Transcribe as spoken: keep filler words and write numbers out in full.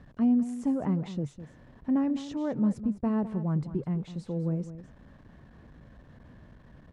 I am so anxious, and I am sure it must be bad for one to be anxious always.